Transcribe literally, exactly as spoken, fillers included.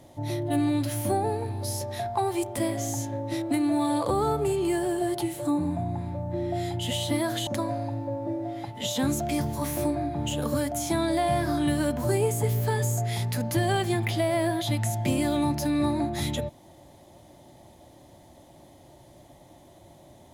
Le monde fonce en vitesse, mais moi au milieu du vent, je cherche tant, j'inspire profond, je retiens l'air, le bruit s'efface, tout devient clair, j'expire lentement, je